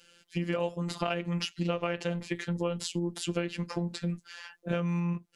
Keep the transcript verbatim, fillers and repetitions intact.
wie wir auch unsere eigenen Spieler weiterentwickeln wollen, zu, zu welchem Punkt hin. Ähm,